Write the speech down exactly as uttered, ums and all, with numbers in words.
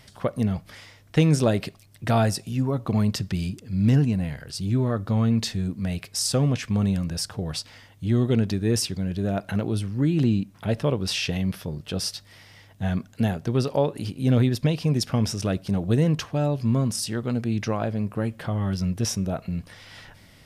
you know, things like, guys, you are going to be millionaires. You are going to make so much money on this course. You're going to do this, you're going to do that. And it was really, I thought it was shameful. Just um, now there was all, you know, he was making these promises like, you know, within twelve months, you're going to be driving great cars and this and that. And